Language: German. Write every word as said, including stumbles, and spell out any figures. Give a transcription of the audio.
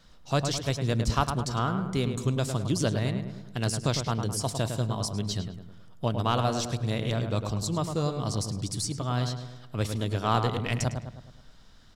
Heute sprechen wir mit Hartmut Hahn, dem Gründer von Userlane, einer super spannenden Softwarefirma aus München. Und normalerweise sprechen wir eher über Consumerfirmen, also aus dem B zwei C-Bereich, aber ich finde gerade im Enterprise...